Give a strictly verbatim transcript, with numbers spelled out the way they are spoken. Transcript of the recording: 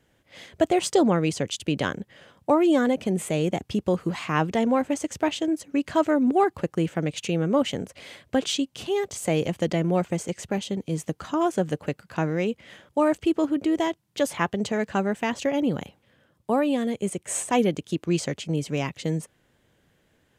But there's still more research to be done. Oriana can say that people who have dimorphous expressions recover more quickly from extreme emotions, but she can't say if the dimorphous expression is the cause of the quick recovery, or if people who do that just happen to recover faster anyway. Oriana is excited to keep researching these reactions.